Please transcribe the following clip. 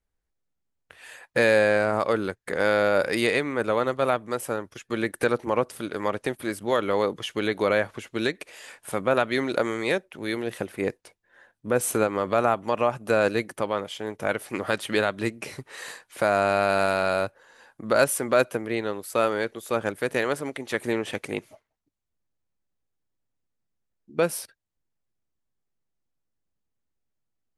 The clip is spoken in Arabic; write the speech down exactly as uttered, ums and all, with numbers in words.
أه هقول لك أه يا اما لو انا بلعب مثلا بوش بول ليج ثلاث مرات في ال- مرتين في الاسبوع، اللي هو بوش بول ليج ورايح بوش بول ليج، فبلعب يوم الاماميات ويوم الخلفيات. بس لما بلعب مره واحده ليج، طبعا عشان انت عارف ان محدش بيلعب ليج ف بقسم بقى التمرين نصها اماميات نصها خلفيات، يعني مثلا ممكن شكلين وشكلين. بس